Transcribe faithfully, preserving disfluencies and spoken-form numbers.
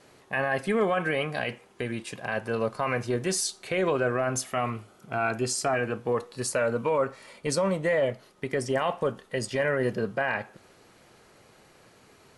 And uh, if you were wondering, I maybe should add a little comment here. This cable that runs from uh, this side of the board to this side of the board is only there because the output is generated at the back.